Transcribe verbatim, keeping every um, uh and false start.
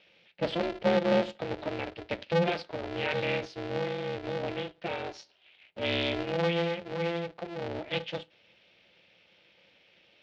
que son pueblos como con arquitecturas coloniales muy, muy bonitas, eh, muy, muy como hechos